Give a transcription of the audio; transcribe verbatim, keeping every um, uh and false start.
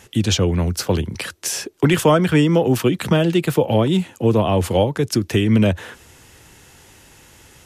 in den Shownotes verlinkt. Und ich freue mich wie immer auf Rückmeldungen von euch oder auch Fragen zu Themen